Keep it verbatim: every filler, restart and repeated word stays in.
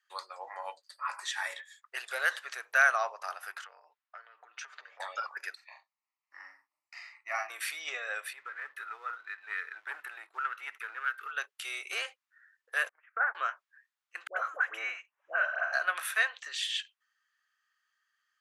ولا هم عبط؟ محدش عارف. البنات بتدعي العبط على فكرة، انا كنت شفت الحوار ده قبل كده. يعني في في بنات اللي هو البنت اللي كل ما تيجي تكلمها تقول لك ايه آه مش فاهمه انت قصدك ايه، آه انا ما فهمتش.